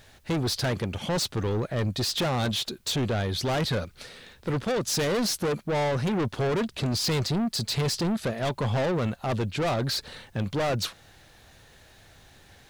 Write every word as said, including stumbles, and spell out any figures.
He was taken to hospital and discharged two days later. The report says that while he reported consenting to testing for alcohol and other drugs, and bloods